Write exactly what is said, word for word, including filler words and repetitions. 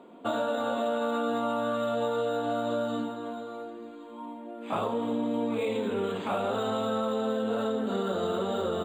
حول حالنا